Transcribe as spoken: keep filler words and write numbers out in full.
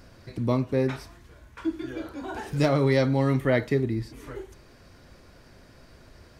The bunk beds. Yeah. That way we have more room for activities.